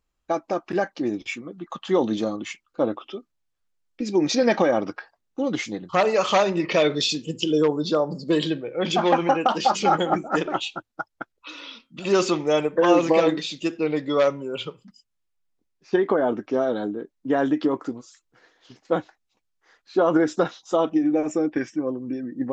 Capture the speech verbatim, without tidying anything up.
Hatta plak gibi de düşünme. Bir kutu yollayacağını düşün. Kara kutu. Biz bunun içine ne koyardık? Bunu düşünelim. Hangi, hangi kargo şirketiyle yollayacağımız belli mi? Önce bunu netleştirmemiz gerek. Biliyorsun yani bazı evet, kargo şirketlerine güvenmiyorum. Şey koyardık ya herhalde. Geldik yoktunuz. Lütfen şu adresten saat yediden sonra teslim alın diye bir